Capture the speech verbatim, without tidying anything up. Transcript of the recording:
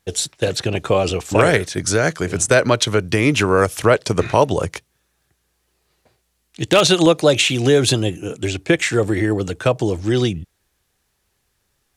it's that's going to cause a fire. Right, exactly. If yeah. it's that much of a danger or a threat to the public. It doesn't look like she lives in a, there's a picture over here with a couple of really